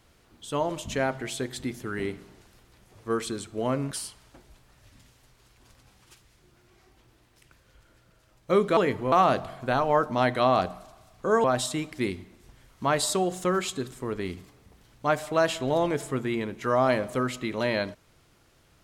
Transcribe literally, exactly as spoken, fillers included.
Psalms chapter sixty-three, verses one. O God, thou art my God. Early I seek thee. My soul thirsteth for thee. My flesh longeth for thee in a dry and thirsty land,